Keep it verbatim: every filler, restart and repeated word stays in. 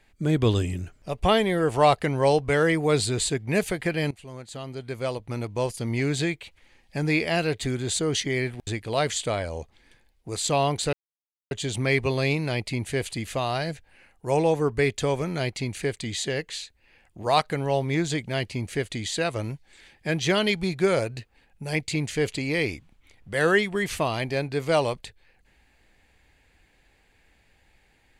Maybelline. A pioneer of rock and roll, Barry was a significant influence on the development of both the music and the attitude associated with music lifestyle, with songs such as Maybelline, nineteen fifty-five, Roll Over Beethoven, nineteen fifty-six, Rock and Roll Music, nineteen fifty-seven, and Johnny B. Good, nineteen fifty-eight. Barry refined and developed